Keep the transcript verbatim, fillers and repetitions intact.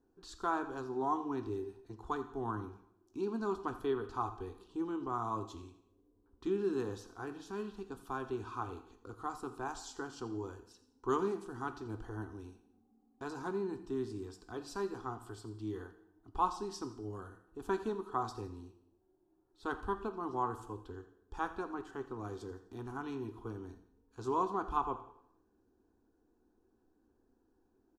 describe as long-winded and quite boring, even though it's my favorite topic, human biology. Due to this, I decided to take a five-day hike across a vast stretch of woods, brilliant for hunting apparently. As a hunting enthusiast, I decided to hunt for some deer, and possibly some boar, if I came across any. So I prepped up my water filter, packed up my tranquilizer and hunting equipment, as well as my pop-up